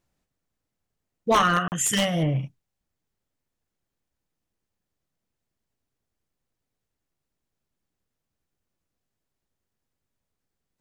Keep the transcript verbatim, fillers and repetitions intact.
哇塞，